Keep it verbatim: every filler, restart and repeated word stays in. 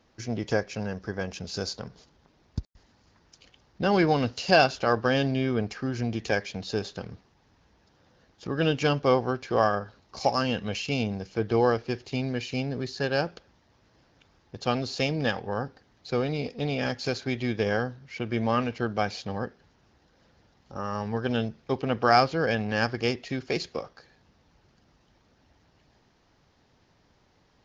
detection and prevention system. Now we want to test our brand new intrusion detection system. So we're going to jump over to our client machine, the Fedora fifteen machine that we set up. It's on the same network, so any, any access we do there should be monitored by Snort. Um, we're going to open a browser and navigate to Facebook.